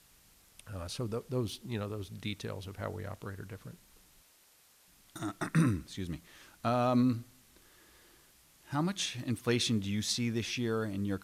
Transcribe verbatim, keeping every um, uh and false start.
Uh, so th those, you know, those details of how we operate are different. Uh, excuse me. Um, how much inflation do you see this year in your